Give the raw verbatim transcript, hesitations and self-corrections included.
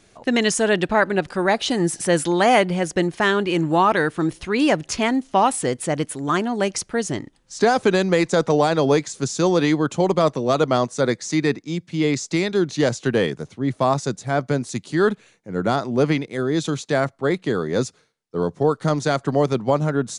The Minnesota Department of Corrections says lead has been found in water from three of ten faucets at its Lino Lakes prison. Staff and inmates at the Lino Lakes facility were told about the lead amounts that exceeded E P A standards yesterday. The three faucets have been secured and are not in living areas or staff break areas. The report comes after more than one hundred